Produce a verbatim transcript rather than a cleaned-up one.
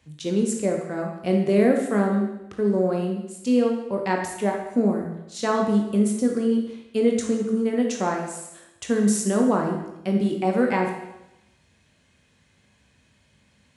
Jimmy Scarecrow, and therefrom purloin, steal, or abstract corn, shall be instantly, in a twinkling and a trice, turn snow white, and be ever after